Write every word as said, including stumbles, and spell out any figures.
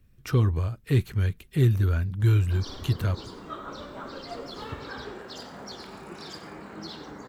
Çorba, ekmek, eldiven, gözlük, kitap.